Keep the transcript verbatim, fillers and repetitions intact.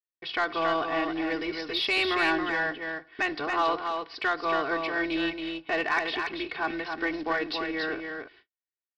struggle and you release the shame around your mental health struggle or journey, that it actually can become the springboard to your